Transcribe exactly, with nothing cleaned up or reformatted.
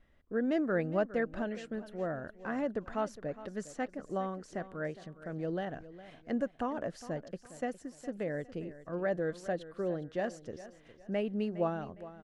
Remembering what their punishments were, I had the prospect of a second-long separation from Yoletta, and the thought of such excessive severity, or rather of such cruel injustice, made me wild.